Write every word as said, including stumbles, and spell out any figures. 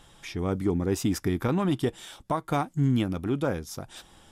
Общего объема российской экономики пока не наблюдается.